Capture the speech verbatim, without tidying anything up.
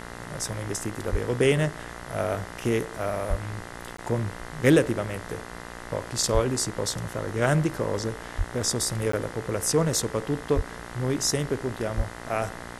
sono investiti davvero bene, uh, che um, con relativamente pochi soldi si possono fare grandi cose per sostenere la popolazione, e soprattutto noi sempre puntiamo a